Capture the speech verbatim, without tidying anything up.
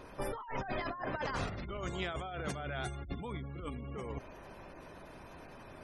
Soy Doña Bárbara. Doña Bárbara, muy pronto.